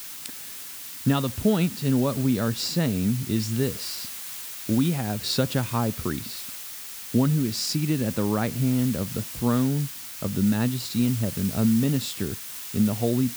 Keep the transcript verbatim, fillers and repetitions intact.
Now, the point in what we are saying is this: we have such a high priest, one who is seated at the right hand of the throne of the majesty in heaven, a minister in the holy